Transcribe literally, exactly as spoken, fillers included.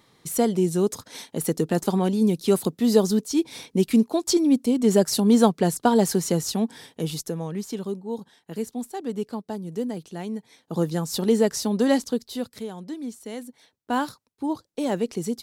Celle des autres, cette plateforme en ligne qui offre plusieurs outils, n'est qu'une continuité des actions mises en place par l'association. Et justement, Lucille Regour, responsable des campagnes de Nightline, revient sur les actions de la structure créée en deux mille seize par, pour et avec les étudiants.